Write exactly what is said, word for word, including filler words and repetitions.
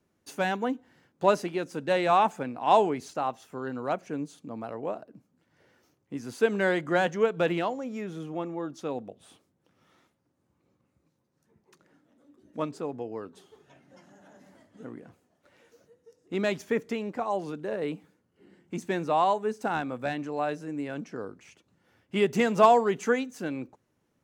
family. Plus, he gets a day off and always stops for interruptions, no matter what. He's a seminary graduate, but he only uses one-word syllables. One-syllable words. There we go. He makes fifteen calls a day. He spends all of his time evangelizing the unchurched. He attends all retreats and